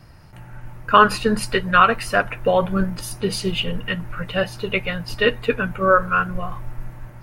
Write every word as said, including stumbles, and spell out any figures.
Constans did not accept Baldwin's decision and protested against it to Emperor Manuel.